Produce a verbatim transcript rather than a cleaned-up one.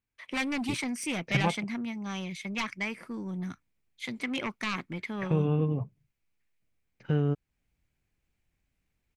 แล้วเงินที่ฉันเสียไปฉันว่าแล้วฉันทำยังไงอะฉันอยากได้คืนอะฉันจะมีโอกาสไหมเธอเธอเธอ